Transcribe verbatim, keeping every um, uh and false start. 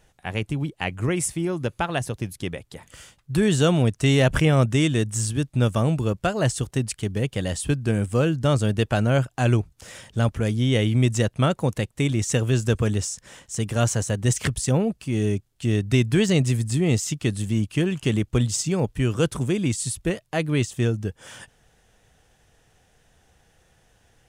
Arrêtés, oui, à Gracefield par la Sûreté du Québec. Deux hommes ont été appréhendés le dix-huit novembre par la Sûreté du Québec à la suite d'un vol dans un dépanneur Allô. L'employé a immédiatement contacté les services de police. C'est grâce à sa description que, que des deux individus ainsi que du véhicule que les policiers ont pu retrouver les suspects à Gracefield.